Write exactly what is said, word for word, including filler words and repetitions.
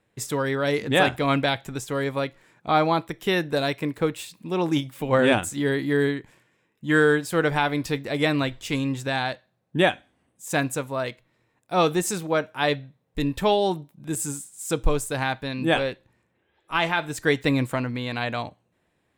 story, right? It's yeah. like going back to the story of like, oh, I want the kid that I can coach Little League for. Yeah. It's, you're you're you're sort of having to again like change that yeah sense of like, oh, this is what I've been told this is supposed to happen, yeah. but I have this great thing in front of me and I don't